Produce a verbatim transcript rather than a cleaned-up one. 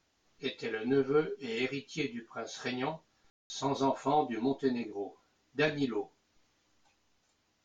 était le neveu et héritier du prince régnant sans enfant du Monténégro, Danilo.